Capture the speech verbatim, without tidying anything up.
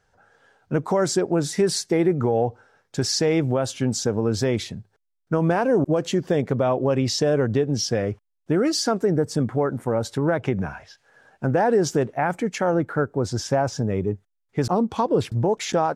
And of course, it was his stated goal to save Western civilization. No matter what you think about what he said or didn't say, there is something that's important for us to recognize. And that is that after Charlie Kirk was assassinated, his unpublished book shot